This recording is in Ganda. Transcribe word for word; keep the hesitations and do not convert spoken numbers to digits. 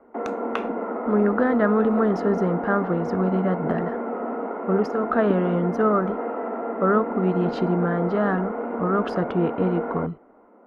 Mu Uganda mulimu ensozi empanvu eziwerera ddala. Olusooka ye Rwenzori, olwokubiri ye Kilimanjaro, olwokusatu ye Elgon.